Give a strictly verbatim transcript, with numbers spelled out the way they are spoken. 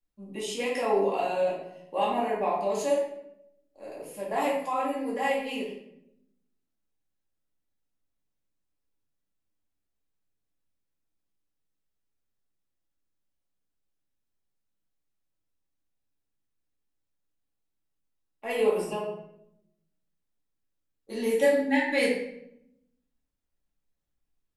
بشياكة و... آه، وقمر اربعتاشر. آه، فده هيقارن وده هيغير. ايوه بالظبط. الاهتمام بيت.